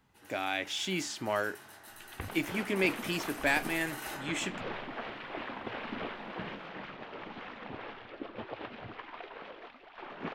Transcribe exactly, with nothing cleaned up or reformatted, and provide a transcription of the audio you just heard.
guy. She's smart. If you can make peace with Batman, you should...